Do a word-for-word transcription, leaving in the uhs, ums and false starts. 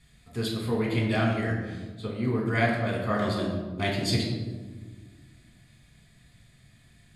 This before we came down here. So you were drafted by the Cardinals in nineteen sixty.